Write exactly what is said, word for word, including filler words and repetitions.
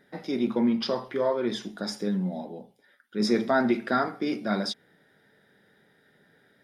Altrimenti ricominciò a piovere su Castelnuovo, preservando i campi dalla